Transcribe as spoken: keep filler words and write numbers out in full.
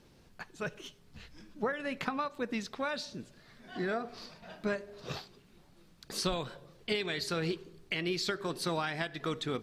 I was like, where do they come up with these questions? You know? But, so, anyway, so he, and he circled, so I had to go to a